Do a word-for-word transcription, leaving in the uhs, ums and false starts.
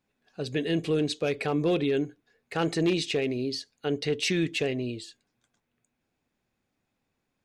has been influenced by Cambodian, Cantonese Chinese and Teochew Chinese.